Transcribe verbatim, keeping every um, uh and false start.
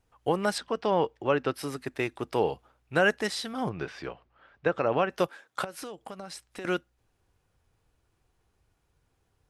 同じことを割と続けていくと、慣れてしまうんですよ。だから割と数をこなしてる